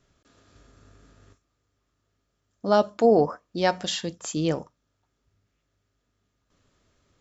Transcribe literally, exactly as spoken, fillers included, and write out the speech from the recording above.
лопух я пошутил